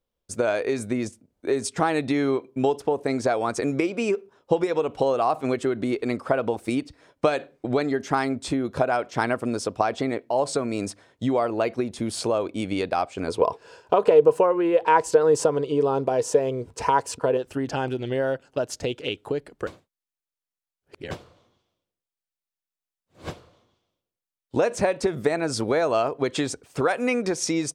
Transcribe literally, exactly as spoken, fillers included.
the is these is trying to do multiple things at once, and maybe he'll be able to pull it off, in which it would be an incredible feat. But when you're trying to cut out China from the supply chain, it also means you are likely to slow E V adoption as well. Okay, before we accidentally summon Elon by saying tax credit three times in the mirror, let's take a quick break. Here. Let's head to Venezuela, which is threatening to seize